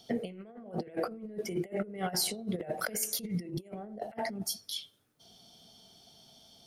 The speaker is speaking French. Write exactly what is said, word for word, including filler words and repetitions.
est membre de la communauté d'agglomération de la presqu'île de Guérande Atlantique.